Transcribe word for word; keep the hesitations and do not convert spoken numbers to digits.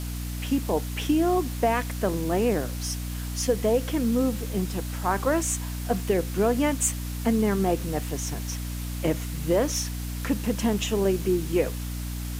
people peel back the layers so they can move into progress of their brilliance and their magnificence. If this could potentially be you.